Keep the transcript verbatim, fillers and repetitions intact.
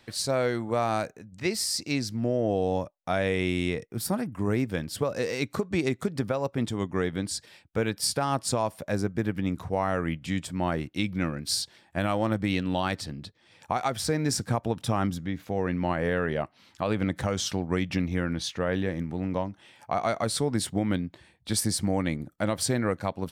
So uh, this is more a, it's not a grievance. Well, it, it could be, it could develop into a grievance, but it starts off as a bit of an inquiry due to my ignorance, and I want to be enlightened. I, I've seen this a couple of times before in my area. I live in a coastal region here in Australia, in Wollongong. I, I saw this woman just this morning, and I've seen her a couple of